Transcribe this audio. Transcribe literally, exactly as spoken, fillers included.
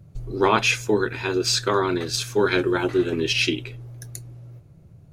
Rochfort has a scar on his forehead rather than his cheek.